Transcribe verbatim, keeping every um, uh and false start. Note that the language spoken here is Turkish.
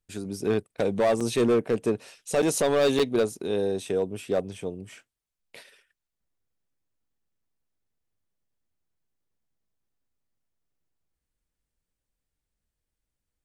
Biz evet ka- bazı şeyleri kaliteli. Sadece Samurai Jack biraz e, şey olmuş, yanlış olmuş.